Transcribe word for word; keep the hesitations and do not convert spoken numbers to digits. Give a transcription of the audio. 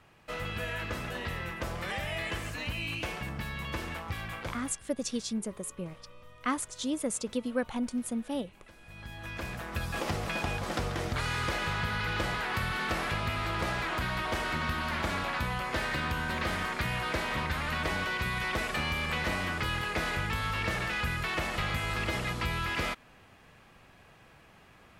Ask for the teachings of the Spirit. Ask Jesus to give you repentance and faith.